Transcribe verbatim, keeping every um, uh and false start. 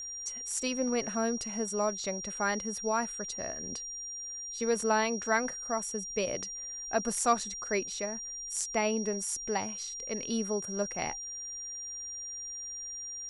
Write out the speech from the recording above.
Stephen went home to his lodging to find his wife returned. She was lying drunk across his bed, a besotted creature, stained and splashed and evil to look at.